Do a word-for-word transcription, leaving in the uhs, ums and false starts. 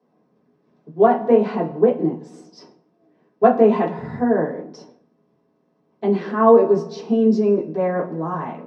what they had witnessed, what they had heard, and how it was changing their lives.